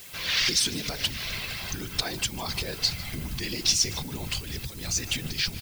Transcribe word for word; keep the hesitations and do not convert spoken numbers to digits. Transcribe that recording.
Et ce n'est pas tout. Le time to market, ou le délai qui s'écoule entre les premières études des champions,